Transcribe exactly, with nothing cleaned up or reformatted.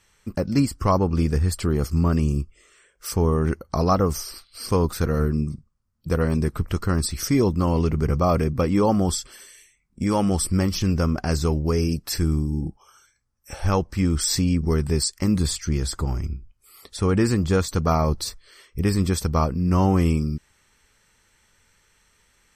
at least probably the history of money for a lot of folks that are in, that are in the cryptocurrency field know a little bit about it, but you almost, you almost mention them as a way to help you see where this industry is going. So it isn't just about, it isn't just about knowing